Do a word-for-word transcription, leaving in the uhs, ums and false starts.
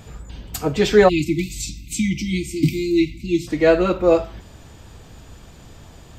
I've just realised if it's two drinks it's really close together, but